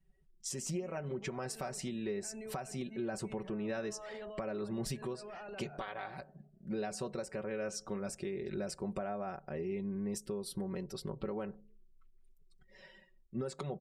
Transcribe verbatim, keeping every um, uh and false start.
se cierran mucho más fáciles, fácil las oportunidades para los músicos que para las otras carreras con las que las comparaba en estos momentos, ¿no? Pero bueno, no es como